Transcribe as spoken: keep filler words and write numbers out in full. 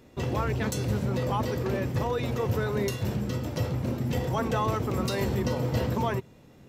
Water capture systems off the grid, totally eco-friendly. One dollar from a million people. Come on.